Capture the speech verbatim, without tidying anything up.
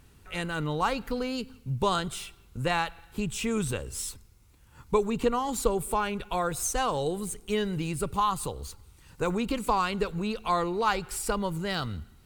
an unlikely bunch that he chooses. But we can also find ourselves in these apostles, that we can find that we are like some of them.